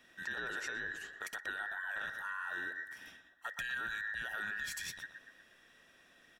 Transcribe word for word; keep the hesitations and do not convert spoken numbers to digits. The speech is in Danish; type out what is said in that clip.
Det er altså seriøst. Der er meget, og det er ikke realistisk.